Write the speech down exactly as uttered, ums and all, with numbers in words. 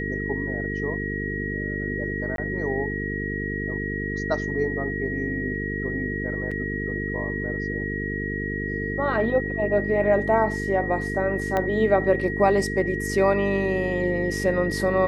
del commercio lì alle Canarie, o sta subendo anche lì tutto l'internet, tutto l'e-commerce? E... Ma io credo che in realtà sia abbastanza viva, perché qua le spedizioni, se non sono